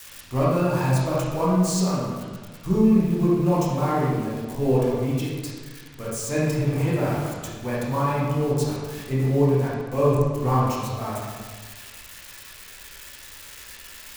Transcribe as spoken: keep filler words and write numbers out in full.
Brother has but one son, whom he would not marry at the court of Egypt, but sent him hither to wed my daughter, in order that both branches of